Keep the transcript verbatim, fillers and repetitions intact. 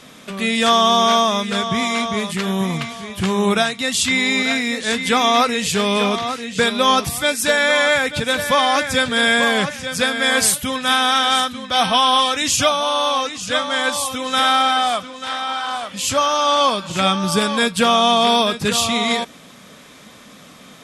قیام بی بی جون تو رگ شیعه جاری شد به لطف ذکر فاطمه زمستونم بهاری شد زمستونم شد رمز نجات شیعه